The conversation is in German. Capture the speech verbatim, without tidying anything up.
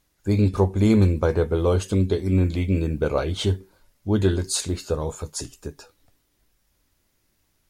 Wegen Problemen bei der Beleuchtung der innenliegenden Bereiche wurde letztlich darauf verzichtet.